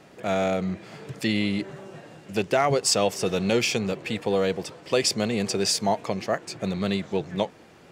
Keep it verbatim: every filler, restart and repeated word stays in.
Um, the The DAO itself, so the notion that people are able to place money into this smart contract and the money will not